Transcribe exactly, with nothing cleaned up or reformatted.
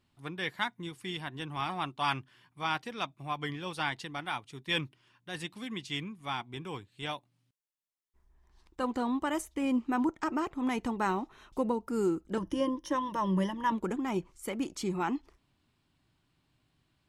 vấn đề khác như phi hạt nhân hóa hoàn toàn và thiết lập hòa bình lâu dài trên bán đảo Triều Tiên, đại dịch cô vít mười chín và biến đổi khí hậu. Tổng thống Palestine Mahmoud Abbas hôm nay thông báo cuộc bầu cử đầu tiên trong vòng mười lăm năm của nước này sẽ bị trì hoãn.